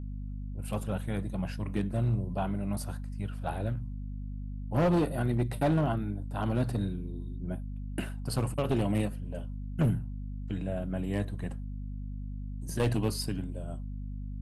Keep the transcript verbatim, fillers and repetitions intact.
الفترة الأخيرة دي كان مشهور جدا وباع منه نسخ كتير في العالم. وهو بي يعني بيتكلم عن تعاملات الم... التصرفات اليومية في ال... في الماليات وكده، ازاي تبص لل...